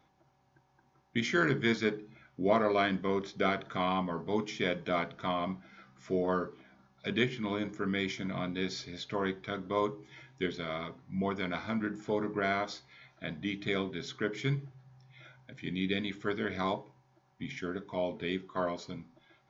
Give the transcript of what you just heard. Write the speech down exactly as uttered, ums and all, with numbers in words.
Be sure to visit waterline boats dot com or boatshed dot com for additional information on this historic tugboat. There's a, more than a hundred photographs and detailed description. If you need any further help, be sure to call Dave Carlson